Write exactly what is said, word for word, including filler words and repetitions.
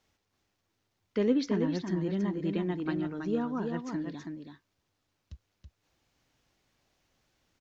Telebistan agertzen direnak direnak baino lodiago agertzen dira.